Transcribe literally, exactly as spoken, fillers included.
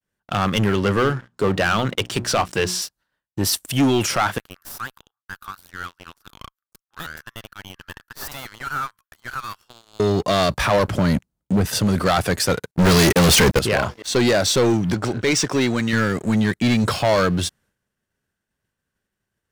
um, in your liver go down, it kicks off this this fuel trafficking cycle that causes your L D L to go up. Right. In a minute. But Steve, you have you have a whole uh, PowerPoint with some of the graphics that really illustrate this yeah. well. So yeah, so the, basically when you're when you're eating carbs,